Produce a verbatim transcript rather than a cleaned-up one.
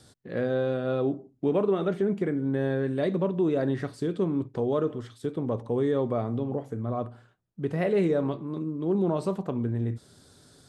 آه، وبرضه ما نقدرش ننكر ان اللعيبه برضه يعني شخصيتهم اتطورت وشخصيتهم بقت قويه وبقى عندهم روح في الملعب. بيتهيألي هي م- نقول مناصفه بين الاتنين.